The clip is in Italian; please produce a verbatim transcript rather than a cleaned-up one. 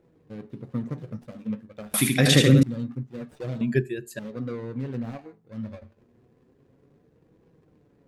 eh, tipo con quattro canzoni come tipo da cioè, in continuazione, in continuazione quando mi allenavo o andavo